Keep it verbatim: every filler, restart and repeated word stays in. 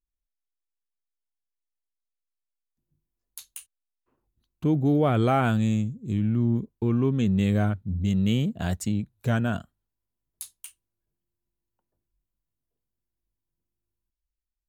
Togo wà láàrin ìlú olómìnira Benin àti Ghana.